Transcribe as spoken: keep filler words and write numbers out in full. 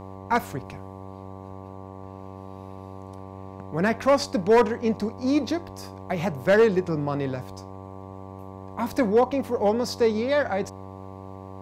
Africa. When I crossed the border into Egypt, I had very little money left. After walking for almost a year, I'd